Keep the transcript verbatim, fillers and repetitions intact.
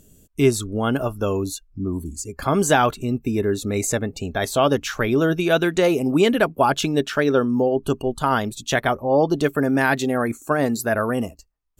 is one of those movies. It comes out in theaters May seventeenth. I saw the trailer the other day, and we ended up watching the trailer multiple times to check out all the different imaginary friends that are in it.